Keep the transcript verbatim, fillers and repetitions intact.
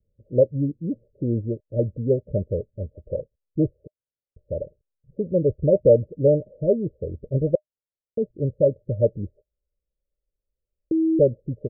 let you each choose your ideal comfort and support. Your setting. Treatment of smoke webs, learn how you sleep and provide insights to help you sleep. Web seeks